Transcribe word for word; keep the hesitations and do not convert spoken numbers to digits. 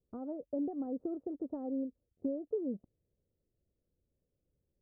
അവൾ എൻ്റെ മൈസൂർ സിൽക്ക് സാരിയിൽ കേക്ക് വീഴ്ത്തി.